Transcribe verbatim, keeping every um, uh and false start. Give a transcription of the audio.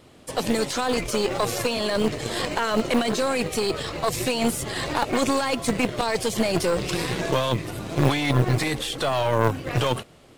of neutrality of Finland, um, a majority of Finns uh, would like to be part of NATO? Well, we ditched our doctrine